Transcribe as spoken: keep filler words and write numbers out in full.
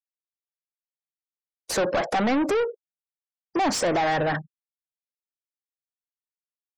Supuestamente, no sé la verdad.